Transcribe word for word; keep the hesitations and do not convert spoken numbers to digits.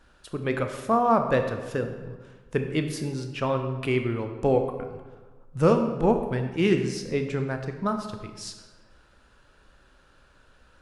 This would make a far better film than Ibsen's John Gabriel Borkman, though Borkman is a dramatic masterpiece.